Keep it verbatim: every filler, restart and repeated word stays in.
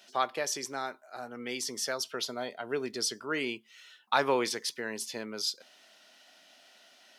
podcast. He's not an amazing salesperson. I, I really disagree. I've always experienced him as